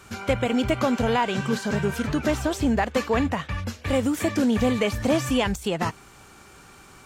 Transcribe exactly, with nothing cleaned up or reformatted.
Te permite controlar e incluso reducir tu peso sin darte cuenta. Reduce tu nivel de estrés y ansiedad.